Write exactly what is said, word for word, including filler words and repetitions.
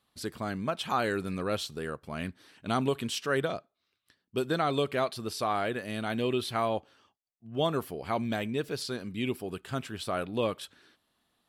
They climb much higher than the rest of the airplane, and I'm looking straight up. But then I look out to the side, and I notice how wonderful, how magnificent and beautiful the countryside looks